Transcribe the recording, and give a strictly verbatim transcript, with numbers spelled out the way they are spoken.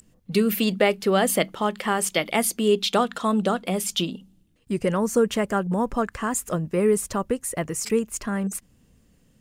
Do feedback to us at podcast at s b h dot com dot s g. You can also check out more podcasts on various topics at The Straits Times